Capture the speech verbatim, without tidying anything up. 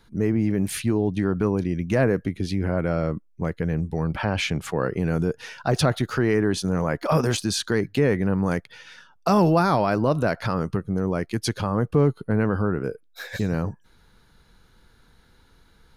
maybe even fueled your ability to get it because you had a like an inborn passion for it. You know, that I talk to creators and they're like, oh, there's this great gig. And I'm like, oh, wow, I love that comic book. And they're like, it's a comic book? I never heard of it, you know?